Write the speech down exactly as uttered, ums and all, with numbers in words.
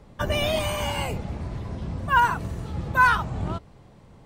Mommy! Mom! Mom!